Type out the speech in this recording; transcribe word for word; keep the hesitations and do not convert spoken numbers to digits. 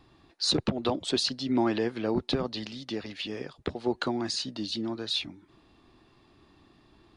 Cependant, ce sédiment élève la hauteur des lits des rivières, provoquant ainsi des inondations.